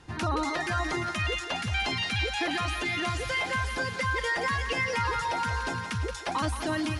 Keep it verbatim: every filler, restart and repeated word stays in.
असली